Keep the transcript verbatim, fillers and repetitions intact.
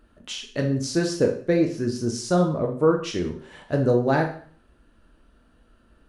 and insists that faith is the sum of virtue and the lack